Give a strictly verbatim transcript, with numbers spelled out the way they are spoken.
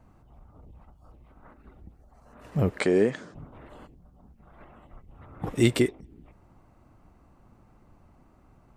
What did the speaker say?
Ok. Y que,